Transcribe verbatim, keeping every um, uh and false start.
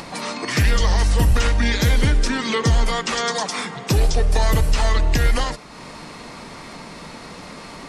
Real hustle, baby, ain't it feel that I'm dope about a park.